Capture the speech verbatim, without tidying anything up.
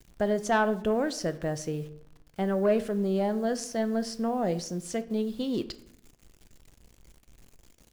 "But it's out of doors," said Bessie, "and away from the endless, endless noise and sickening heat."